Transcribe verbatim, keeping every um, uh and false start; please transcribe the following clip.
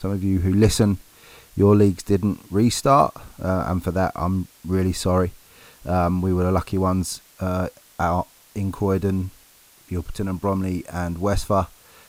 some of you who listen, your leagues didn't restart, uh, and for that I'm really sorry. Um, we were the lucky ones uh, out in Croydon, Ilperton and Bromley and Westphal